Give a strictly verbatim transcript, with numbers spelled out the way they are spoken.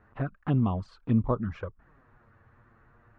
Cat and Mouse in Partnership.